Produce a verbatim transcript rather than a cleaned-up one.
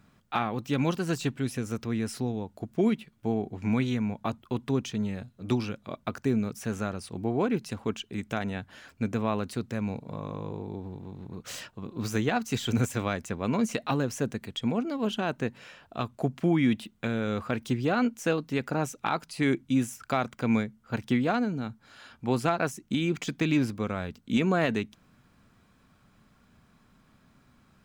А от я, можна зачеплюся за твоє слово «купують», бо в моєму оточенні дуже активно це зараз обговорюється, хоч і Таня не давала цю тему в заявці, що називається, в анонсі, але все-таки, чи можна вважати, «купують харків'ян» – це от якраз акцію із картками харків'янина, бо зараз і вчителів збирають, і медики.